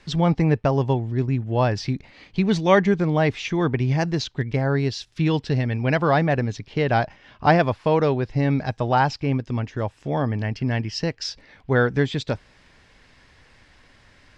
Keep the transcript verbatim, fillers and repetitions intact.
was one thing that Beliveau really was. He he was larger than life, sure, but he had this gregarious feel to him. And whenever I met him as a kid, I, I have a photo with him at the last game at the Montreal Forum in nineteen ninety-six, where there's just a